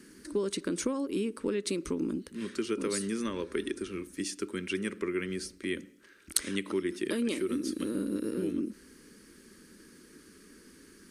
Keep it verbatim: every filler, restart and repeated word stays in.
quality control и quality improvement. Ну, ты же этого не знала, по идее. Ты же весь такой инженер-программист пи эм, а не quality assurance woman.